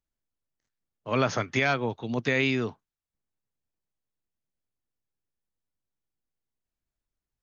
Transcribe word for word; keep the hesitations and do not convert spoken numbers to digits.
Hola Santiago, ¿cómo te ha ido?